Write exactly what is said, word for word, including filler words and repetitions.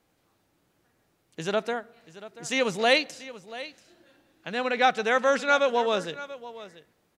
Is it up there? Is it up there? You see, it was late. See, it was late. And then when I got to their version of it, what was it? What was it?